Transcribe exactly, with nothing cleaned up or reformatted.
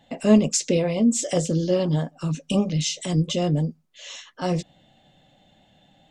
My own experience as a learner of English and German, I've